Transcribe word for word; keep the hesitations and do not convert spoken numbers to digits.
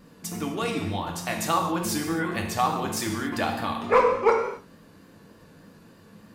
the way you want at Tom Wood Subaru and Tom Wood Subaru dot com.